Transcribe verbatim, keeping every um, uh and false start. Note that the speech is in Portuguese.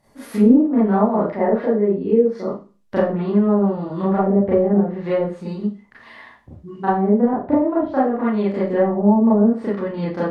firme, não, eu quero fazer isso, pra mim não, não vale a pena viver assim. Mas é, tem uma história bonita, é um romance bonito.